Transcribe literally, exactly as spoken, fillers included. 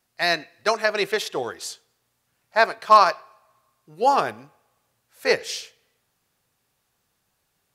and don't have any fish stories. Haven't caught one fish.